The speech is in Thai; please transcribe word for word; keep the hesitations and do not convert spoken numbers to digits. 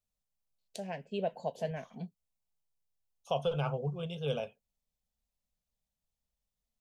สถานที่แบบขอบสนามขอบสนามของคุณอุ้ยนี่คืออะไร